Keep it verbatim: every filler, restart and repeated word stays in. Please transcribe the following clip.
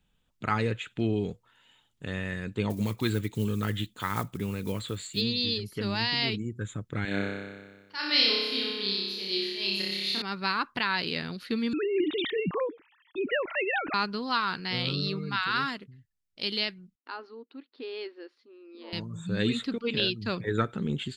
praia, tipo, é, tem alguma coisa a ver com Leonardo DiCaprio, um negócio assim. Dizem que é Isso, muito é. bonita essa praia. Também o filme que ele fez, acho que chamava A Praia. Um filme lá, né? Ah, e o mar, ele é azul turquesa, assim. É Nossa, é isso muito que eu bonito. Quero. É exatamente isso.